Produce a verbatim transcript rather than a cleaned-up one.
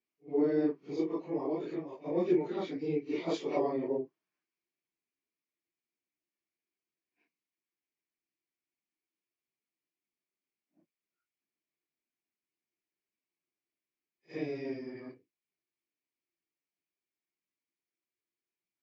وبظبطهم مع بعض كده مع الطماطم وكده عشان ايه دي الحشوة طبعا اللي جوه. آه،